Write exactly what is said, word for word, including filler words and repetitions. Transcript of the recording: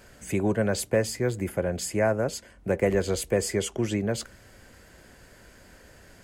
Figuren espècies diferenciades d'aquelles espècies cosines